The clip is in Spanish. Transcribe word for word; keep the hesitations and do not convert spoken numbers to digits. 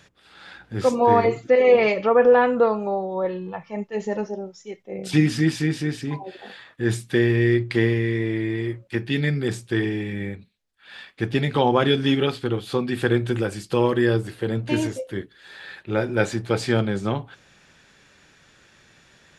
Como Este, este Robert Landon o el agente cero cero siete. sí, sí, sí, sí, sí. Este, que, que tienen este, que tienen como varios libros, pero son diferentes las historias, diferentes Sí, sí. este, la- las situaciones, ¿no?